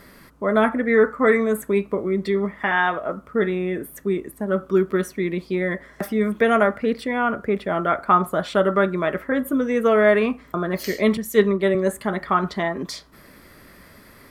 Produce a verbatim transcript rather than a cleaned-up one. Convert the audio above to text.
We're not going to be recording this week, but we do have a pretty sweet set of bloopers for you to hear. If you've been on our Patreon at patreon.com slash shutterbug, you might have heard some of these already. Um, and if you're interested in getting this kind of content,